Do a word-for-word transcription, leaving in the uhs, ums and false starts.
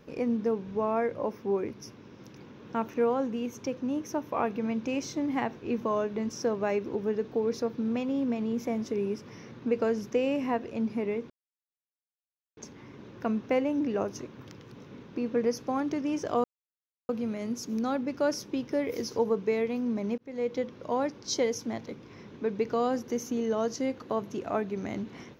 in the war of words. After all, these techniques of argumentation have evolved and survived over the course of many, many centuries because they have inherent compelling logic. People respond to these arguments not because speaker is overbearing, manipulated, or charismatic, but because they see logic of the argument.